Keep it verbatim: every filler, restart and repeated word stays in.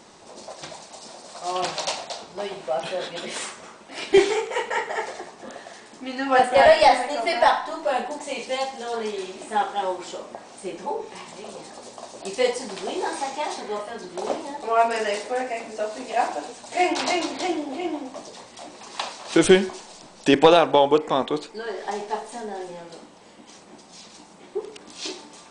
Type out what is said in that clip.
Oh, no ебаться, mais nous parce que là, il y a sniffé partout, puis un coup que c'est fait, là, il s'en prend au chat. C'est drôle, pareil. Il fait-tu du bruit dans sa cage? Ça doit faire du bruit, hein? Ouais, mais des fois, quand il sort plus grave, c'est ring, ring, ring, ring. Fufu, t'es pas dans le bon bout de pantoute. Là, elle est partie en arrière, là.